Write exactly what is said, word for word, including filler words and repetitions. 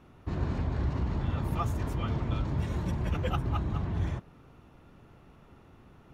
Ja, fast die zweihundert.